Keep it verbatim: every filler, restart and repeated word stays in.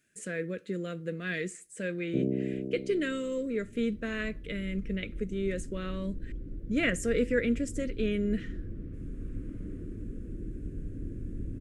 So what do you love the most? So we get to know your feedback and connect with you as well. Yeah, so if you're interested in